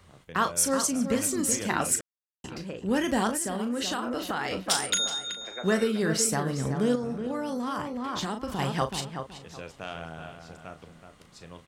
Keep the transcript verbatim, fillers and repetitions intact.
Outsourcing business tasks. What about selling with Shopify? Whether you're selling a little or a lot, Shopify helps.